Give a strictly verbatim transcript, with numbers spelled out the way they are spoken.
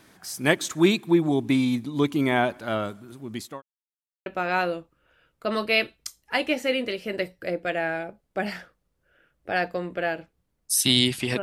Next week we will be looking at, uh, we'll be starting. Pagado. Como que hay que ser inteligentes eh, para, para, para comprar. Sí, fíjate.